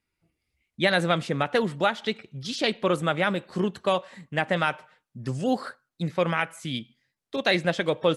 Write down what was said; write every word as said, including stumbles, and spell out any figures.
Ja nazywam się Mateusz Błaszczyk. Dzisiaj porozmawiamy krótko na temat dwóch informacji tutaj z naszego polskiego